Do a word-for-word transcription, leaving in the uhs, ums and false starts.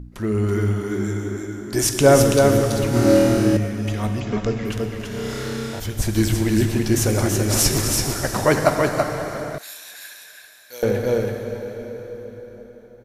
d'esclaves, les pyramides, mais pas du tout, pas du tout. En fait, c'est des ouvriers qui étaient salariés, c'est incroyable.